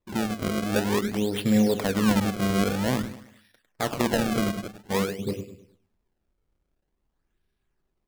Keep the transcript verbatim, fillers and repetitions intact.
मतलब जो उसमें वो था कि मैंने आखिरी टाइम